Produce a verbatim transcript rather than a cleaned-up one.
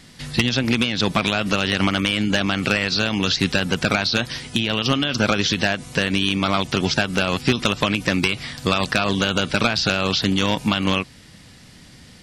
Senyor Sant Climent, heu parlat de l'agermanament de Manresa amb la ciutat de Terrassa i a les zones de Radio Ciutat tenim a l'altre costat del fil telefònic també l'alcalde de Terrassa, el senyor Manuel